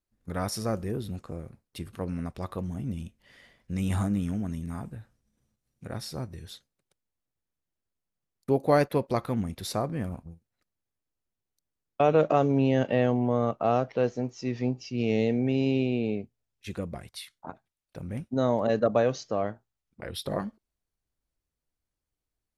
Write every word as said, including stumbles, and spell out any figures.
Graças a Deus, nunca tive problema na placa-mãe, nem, nem RAM nenhuma, nem nada. Graças a Deus. Tu, qual é a tua placa-mãe, tu sabe? Ó? Cara, a minha é uma A trezentos e vinte M. Gigabyte. Ah, também? Não, é da Biostar. Biostar?